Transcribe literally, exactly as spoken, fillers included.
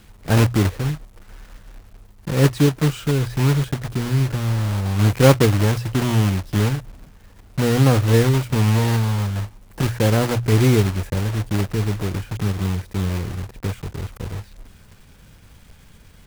αν υπήρχαν, έτσι όπως συνήθως επικοινωνούν τα μικρά παιδιά σε εκείνη την ηλικία, με ένα δέος, με μια τρυφεράδα περίεργη θα έλεγα, και η οποία δεν μπορεί ίσως να ερμηνευτεί με τις περισσότερες φορές.